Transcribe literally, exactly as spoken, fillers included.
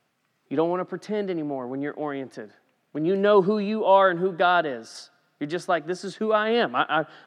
You don't want to pretend anymore when you're oriented. When you know who you are and who God is. You're just like, this is who I am. I, I,